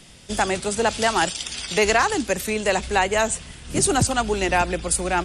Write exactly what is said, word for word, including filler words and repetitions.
metros de la pleamar, degrada el perfil de las playas y es una zona vulnerable por su gran